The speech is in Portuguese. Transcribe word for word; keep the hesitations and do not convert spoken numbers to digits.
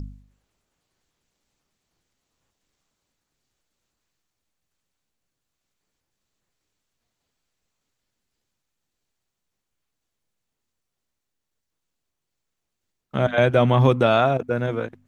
É, dá uma rodada, né, velho?